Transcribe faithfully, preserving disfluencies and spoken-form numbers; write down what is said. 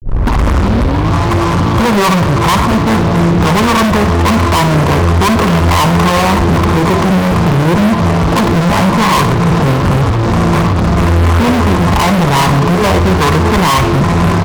Hier hören Sie fachliche, berührende und spannende rund um das Abenteuer mit Pflegekinder zu leben und ihnen ein Zuhause zu finden. Fühlen Sie sich eingeladen, dieser Episode zu lauschen.